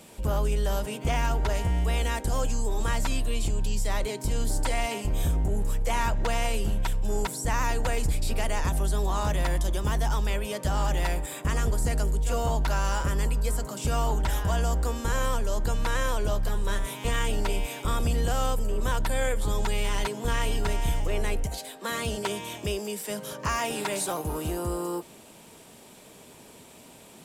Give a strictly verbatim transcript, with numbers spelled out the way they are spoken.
But we love it that way. When I told you all my secrets, you decided to stay. Ooh, that way, move sideways. She got her afros on water. Told your mother I'll marry your daughter. And I'm gonna second kuchoka. And I need just a shoulder. Oh, look em out, look em out, look em out. I'm in love, need my curves on where I am my way. When I touch mine, it made me feel irate. So will you?